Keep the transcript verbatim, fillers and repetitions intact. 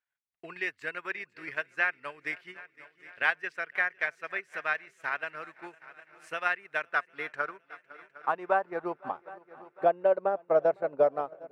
उनले जनवरी दुई हजार नौ देखि राज्य सरकारका सबै सवारी साधनहरूको सवारी दर्ता प्लेटहरू अनिवार्य रूपमा कन्नडमा प्रदर्शन गर्न